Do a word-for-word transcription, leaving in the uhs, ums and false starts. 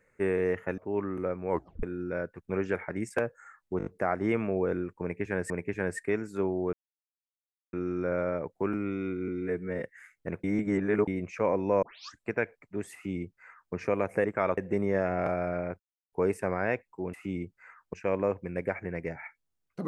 خلينا نقول مواكبة التكنولوجيا الحديثة والتعليم والكوميونيكيشن كوميونيكيشن سكيلز وكل ما يعني يجي له ان شاء الله سكتك دوس فيه، وان شاء الله هتلاقيك على الدنيا كويسة معاك وفيه، وان شاء الله من نجاح لنجاح.